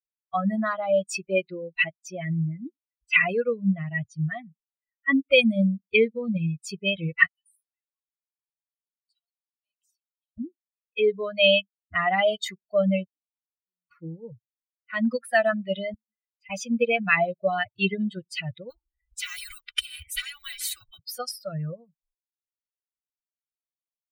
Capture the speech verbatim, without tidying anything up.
어느 나라의 지배도 받지 않는 자유로운 나라지만 한때는 일본의 지배를 받았습니다. 일본의 나라의 주권을 후 한국 사람들은 자신들의 말과 이름조차도 자유롭게 사용할 수 없었어요.